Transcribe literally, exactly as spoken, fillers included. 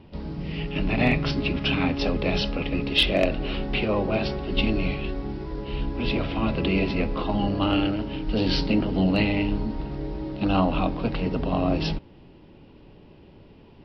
And that accent you've tried so desperately to shed, pure West Virginia. What does your father do? Is he a coal miner? Does he stink of the land? You know how quickly the boys